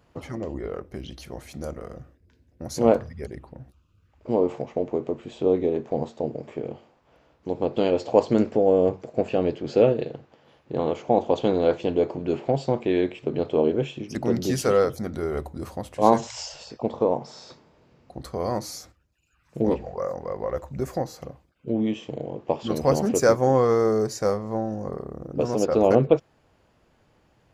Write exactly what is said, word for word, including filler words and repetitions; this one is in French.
Puis on a oui, le P S G qui va en finale, euh, on s'est un Ouais, peu régalé quoi. ouais, franchement, on pouvait pas plus se régaler pour l'instant. Donc, euh, donc maintenant, il reste trois semaines pour, euh, pour confirmer tout ça. Et, et on a, je crois, en trois semaines, on a la finale de la Coupe de France hein, qui, est- qui va bientôt arriver, si je dis C'est pas de contre qui ça bêtises. la finale de la Coupe de France, tu sais? Reims, c'est contre Reims. Contre Reims. Ouais, Oui, bon, on va, on va avoir la Coupe de France alors. oui, si on part si Dans on trois fait un semaines, flop. c'est avant, euh, c'est avant. euh, Bah, Non, non, ça c'est m'étonnerait après. même pas